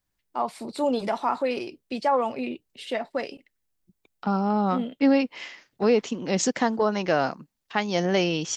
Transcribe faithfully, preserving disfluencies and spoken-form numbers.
呃辅助你的话，会比较容易学会。啊，嗯因为我也听也是看过那个攀岩类